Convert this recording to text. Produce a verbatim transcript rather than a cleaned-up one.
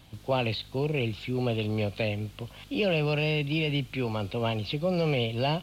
il quale scorre il fiume del mio tempo. Io le vorrei dire di più, Mantovani. Secondo me là